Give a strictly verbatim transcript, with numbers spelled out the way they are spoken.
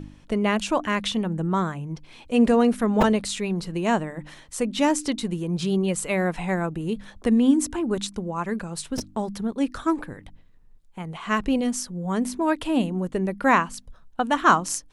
The natural action of the mind, in going from one extreme to the other, suggested to the ingenious heir of Harrowby the means by which the water ghost was ultimately conquered, and happiness once more came within the grasp of the house